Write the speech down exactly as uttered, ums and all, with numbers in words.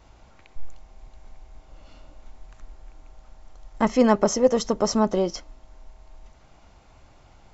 афина посоветуй что посмотреть